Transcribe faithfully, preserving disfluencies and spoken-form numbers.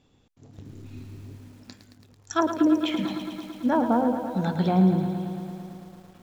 Отлично, давай заглянем.